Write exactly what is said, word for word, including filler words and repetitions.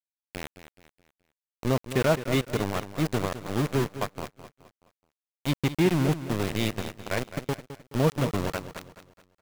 Но вчера к вечеру Маркизова выжил поток. И теперь мускулы рейдов Крайчика можно было рассмотреть.